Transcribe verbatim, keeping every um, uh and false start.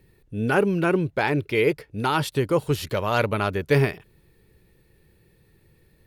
نرم نرم pain cake ناشتے کو خوشگوار بنا دیتے ہیں۔